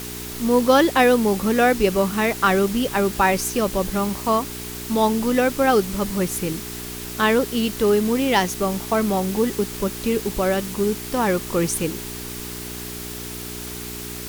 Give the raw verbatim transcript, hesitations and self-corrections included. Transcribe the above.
মোগল আৰু মোঘলৰ ব্যৱহাৰ আৰবী আৰু পাৰ্চী অপভ্ৰংশ মঙ্গোলৰ পৰা উদ্ভৱ হৈছিল আৰু ই তৈমুৰি ৰাজবংশৰ মঙ্গোল উৎপত্তিৰ ওপৰত গুৰুত্ব আৰোপ কৰিছিল।